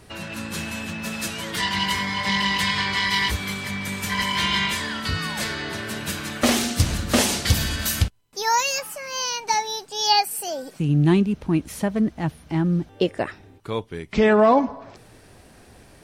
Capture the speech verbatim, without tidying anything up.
The ninety point seven F M Ika. Kopic. Cairo.